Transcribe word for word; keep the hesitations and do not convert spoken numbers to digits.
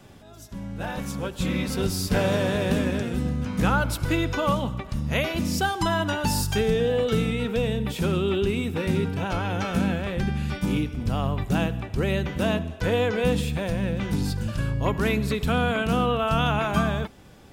That's what Jesus said. God's people ate some manna still, eventually they died. Eating of that bread that perishes or brings eternal life.